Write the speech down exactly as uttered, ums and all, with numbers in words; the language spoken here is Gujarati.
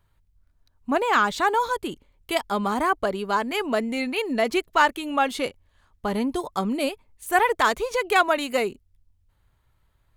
મને આશા નહોતી કે અમારા પરિવારને મંદિરની નજીક પાર્કિંગ મળશે, પરંતુ અમને સરળતાથી જગ્યા મળી ગઈ.